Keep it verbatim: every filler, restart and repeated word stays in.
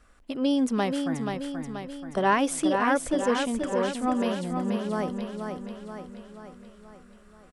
It means, my friend, my friend, my friend, that I see that our I position see towards Romania in a new light.